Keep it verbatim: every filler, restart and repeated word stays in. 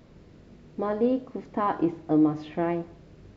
Maili Kofta is a must try